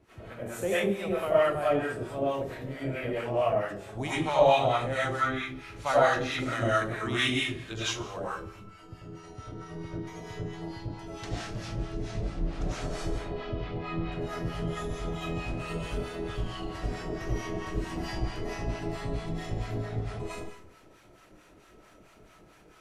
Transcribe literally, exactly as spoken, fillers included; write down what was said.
and the safety of firefighters as well as the community at large. We call on every fire chief in America to read this report.